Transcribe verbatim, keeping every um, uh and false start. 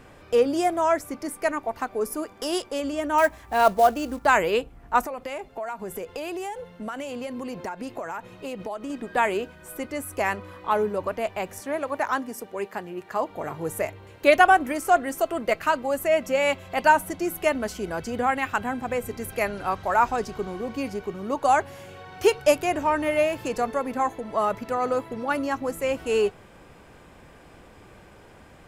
এলিয়েনৰ city স্ক্যানৰ কথা কৈছো এই এলিয়েনৰ বডি দুটাৰে আসলতে কৰা হৈছে এলিয়েন মানে এলিয়েন বুলি দাবী কৰা এই বডি দুটাৰে সিটি স্ক্যান আৰু লগতে এক্স-ৰে লগতে আন কিছু পৰীক্ষা নিৰীক্ষাও কৰা হৈছে কেইটামান দৃশ্য দৃশ্যটো দেখা গৈছে যে এটা সিটি স্ক্যান মেচিন যি ধৰণে সাধাৰণভাৱে সিটি স্ক্যান কৰা হয় যিকোনো ৰোগীৰ যিকোনো লোকৰ ঠিক একে ধৰণেৰে সেই যন্ত্ৰবিধৰ ভিতৰলৈ সোমোৱাই নিয়া হৈছে সেই